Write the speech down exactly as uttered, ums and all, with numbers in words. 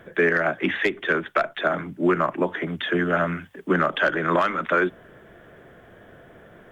They're uh, effective, but um, we're not looking to, um, we're not totally in alignment with those.